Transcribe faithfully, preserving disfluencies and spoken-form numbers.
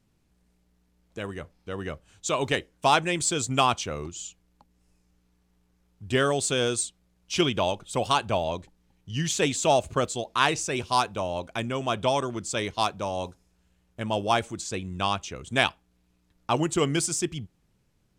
There we go. There we go. So, okay, Five Names says nachos. Daryl says chili dog, so hot dog. You say soft pretzel. I say hot dog. I know my daughter would say hot dog, and my wife would say nachos. Now, I went to a Mississippi